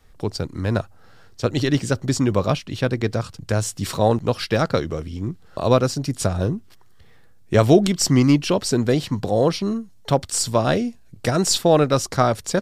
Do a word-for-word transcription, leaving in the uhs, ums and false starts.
Prozent Männer. Das hat mich ehrlich gesagt ein bisschen überrascht. Ich hatte gedacht, dass die Frauen noch stärker überwiegen. Aber das sind die Zahlen. Ja, wo gibt es Minijobs? In welchen Branchen? Top zwei. Ganz vorne das Kfz